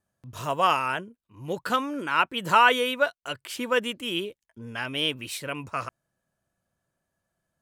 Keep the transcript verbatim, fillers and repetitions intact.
भवान् मुखं नापिधायैव अक्षिवदिति न मे विश्रम्भः।